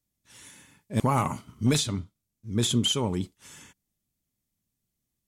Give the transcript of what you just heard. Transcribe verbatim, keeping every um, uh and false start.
And, wow, miss him. Miss him sorely.